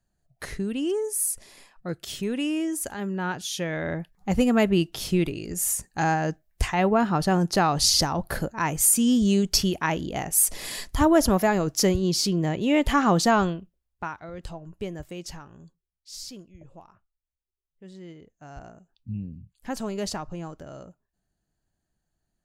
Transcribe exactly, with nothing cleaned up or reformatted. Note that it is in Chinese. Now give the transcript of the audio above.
cooties or cuties. I'm not sure. I think it might be cuties. 呃，台湾好像叫小可爱 C U T I E S。 它为什么非常有争议性呢？因为它好像把儿童变得非常性欲化，就是呃，嗯，他从一个小朋友的